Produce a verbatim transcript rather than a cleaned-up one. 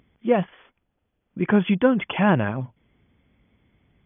Yes, because you don't care now.